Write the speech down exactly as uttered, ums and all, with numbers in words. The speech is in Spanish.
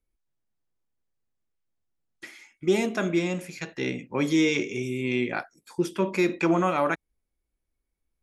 Bien, también, fíjate. Oye, eh, ah, justo qué qué bueno ahora